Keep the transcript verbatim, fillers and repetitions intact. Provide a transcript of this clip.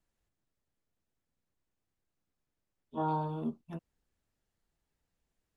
あー